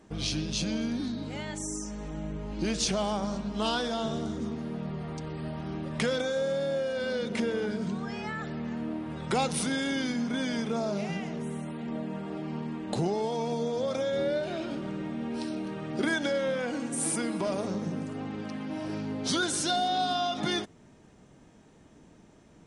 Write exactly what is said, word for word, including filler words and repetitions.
Yes. Ichanaya kereke gazirira kore rine simba